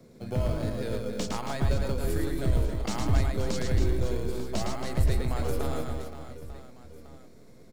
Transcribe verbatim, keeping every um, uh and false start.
Boy, I might let the freak know. I might go where he goes, or I might take my time.